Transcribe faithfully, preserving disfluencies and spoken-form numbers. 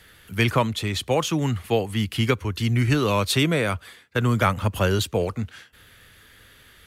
Velkommen til Sportsugen, hvor vi kigger på de nyheder og temaer, der nu engang har præget sporten.